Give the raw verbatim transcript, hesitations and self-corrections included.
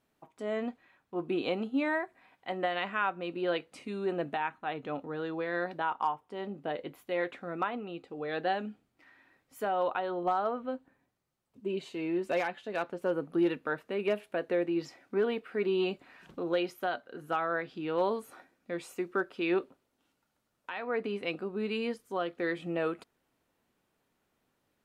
often will be in here. And then I have maybe like two in the back that I don't really wear that often, but it's there to remind me to wear them. So I love these shoes. I actually got this as a belated birthday gift, but they're these really pretty lace-up Zara heels. They're super cute. I wear these ankle booties like there's no